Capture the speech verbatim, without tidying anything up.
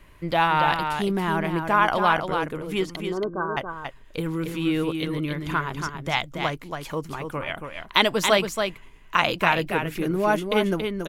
And, uh, and uh, it came it out, and it got, and it got a lot of really good reviews. reviews. And then it got a review, a review in the New York, New York Times, Times that, that like, like killed my killed career. My career. And it was and like, it was like I got I a good got review in the, watch, in the in the